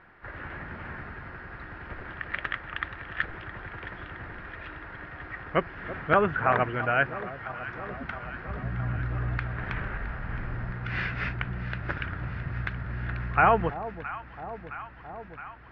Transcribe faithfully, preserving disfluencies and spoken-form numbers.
Oops. Well, this helicopter's gonna die. I almost. I almost. I almost. I almost.